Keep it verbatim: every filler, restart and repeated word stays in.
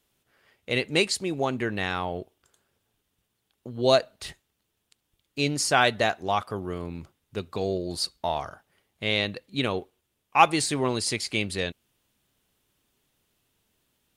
And it makes me wonder now what inside that locker room the goals are. And, you know, obviously we're only six games in.